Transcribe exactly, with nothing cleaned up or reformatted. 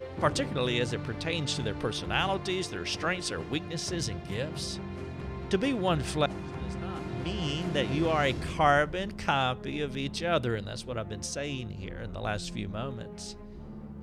particularly as it pertains to their personalities, their strengths, their weaknesses, and gifts. To be one flesh does not mean that you are a carbon copy of each other, and that's what I've been saying here in the last few moments.